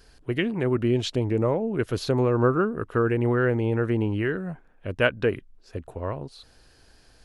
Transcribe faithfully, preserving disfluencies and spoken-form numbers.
Again, it would be interesting to know if a similar murder occurred anywhere in the intervening year at that date, said Quarles.